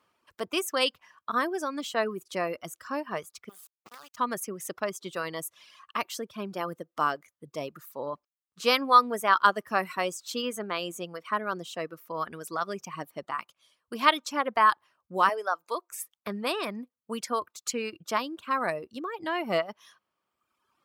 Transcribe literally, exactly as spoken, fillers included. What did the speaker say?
But this week, I was on the show with Jo as co-host because Lily Thomas, who was supposed to join us, actually came down with a bug the day before. Jen Wong was our other co-host. She is amazing. We've had her on the show before and it was lovely to have her back. We had a chat about why we love books and then we talked to Jane Caro. You might know her.